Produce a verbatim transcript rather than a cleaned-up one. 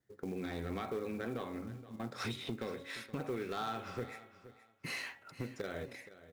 Có một ngày mà má tôi không đánh đòn nữa, má tôi rồi má tôi la thôi. Trời.